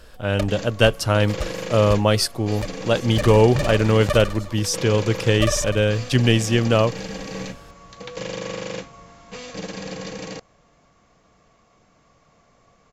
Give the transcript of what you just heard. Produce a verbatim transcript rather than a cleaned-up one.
And at that time, uh, my school let me go. I don't know if that would be still the case at a gymnasium now.